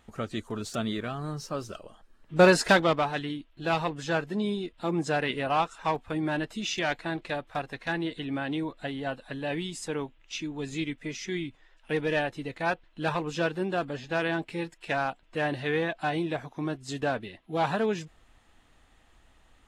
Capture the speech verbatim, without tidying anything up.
دموکراتی کوردستانی ئێران سازداوە. بەڕێز کاک بابەعەلی لە هەڵبژاردننی ئەم جارەی عێراق هاوپەیمانەتی شیعەکان کە پارتەکانی ئیلمانی و ئەیاد ئەلاوی سەرۆکی وەزیری پێشووی ڕێبەرایەتی دەکات لە هەڵبژاردندا بەشداریان کرد کە دەیانهەوێ ئاین لە حکوومەت جدا بێ و هەروەش